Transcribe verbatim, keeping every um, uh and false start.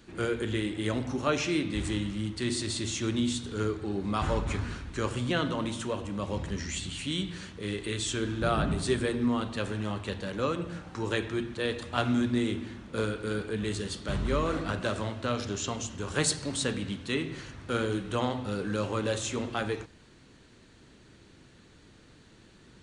euh, les, et encourager des velléités sécessionnistes euh, au Maroc que rien dans l'histoire du Maroc ne justifie, et, et cela, les événements intervenus en Catalogne pourraient peut-être amener euh, euh, les Espagnols à davantage de sens de responsabilité euh, dans euh, leur relation avec